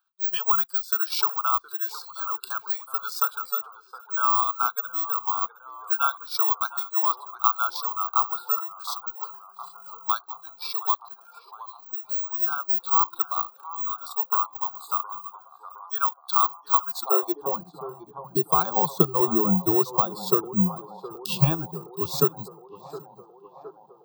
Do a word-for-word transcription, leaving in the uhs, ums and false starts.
you may want to consider showing up to this, you know, campaign for this such and such. No, I'm not going to be there, Mom. You're not going to show up? I think you ought to. I'm not showing up. I was very disappointed. You know, Michael didn't show up today. And we uh, we talked about it. You know, this is what Barack Obama was talking about. You know, Tom, Tom makes a very good point. If I also know you're endorsed by a certain candidate or certain